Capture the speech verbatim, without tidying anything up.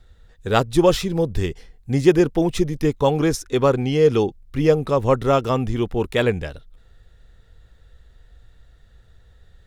রাজ্যবাসীর মধ্যে নিজেদের পৌঁছে দিতে কংগ্রেস এবার নিয়ে এল প্রিয়াঙ্কা ভঢরা গাঁধীর ওপর ক্যালেন্ডার